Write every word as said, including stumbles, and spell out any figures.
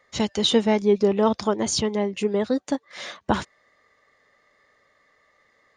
Fait chevalier de l'Ordre national du Mérite par